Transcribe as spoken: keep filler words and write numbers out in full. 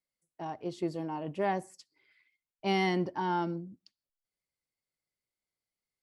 uh, issues are not addressed. And um,